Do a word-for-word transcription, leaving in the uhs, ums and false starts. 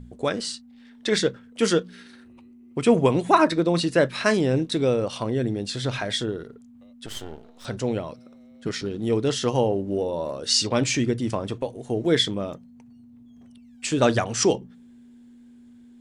关系。这个是就是我觉得文化这个东西在攀岩这个行业里面其实还是就是很重要的。就是有的时候我喜欢去一个地方，就包括为什么去到阳朔，